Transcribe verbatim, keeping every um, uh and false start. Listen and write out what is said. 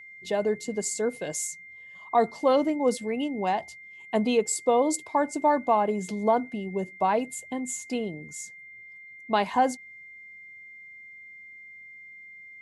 each other to the surface. Our clothing was wringing wet, and the exposed parts of our bodies lumpy with bites and stings. My husband